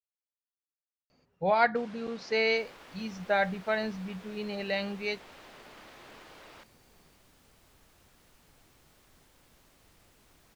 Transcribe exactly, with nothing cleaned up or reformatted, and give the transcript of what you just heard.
What would you say is the difference between a language?